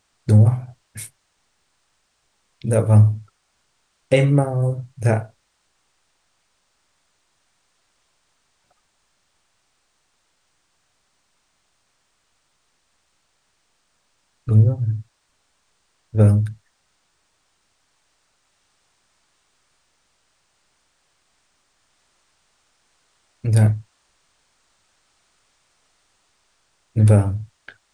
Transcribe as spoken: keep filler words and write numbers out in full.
đúng không? Dạ vâng. Em ờ, dạ đúng rồi. Vâng. Dạ vâng.